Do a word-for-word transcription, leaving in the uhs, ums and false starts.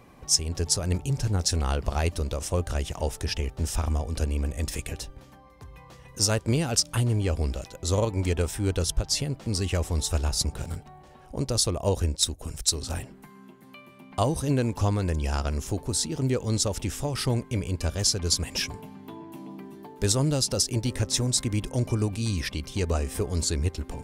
Jahrzehnte zu einem international breit und erfolgreich aufgestellten Pharmaunternehmen entwickelt. Seit mehr als einem Jahrhundert sorgen wir dafür, dass Patienten sich auf uns verlassen können. Und das soll auch in Zukunft so sein. Auch in den kommenden Jahren fokussieren wir uns auf die Forschung im Interesse des Menschen. Besonders das Indikationsgebiet Onkologie steht hierbei für uns im Mittelpunkt.